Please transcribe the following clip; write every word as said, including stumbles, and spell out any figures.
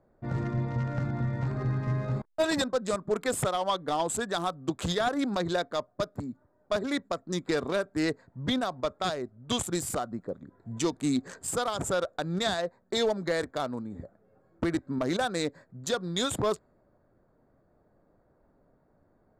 जनपद जौनपुर के सरावा गांव से जहां दुखियारी महिला का पति पहली पत्नी के रहते बिना बताए दूसरी शादी कर ली, जो कि सरासर अन्याय एवं गैर कानूनी है। पीड़ित महिला ने जब न्यूज पर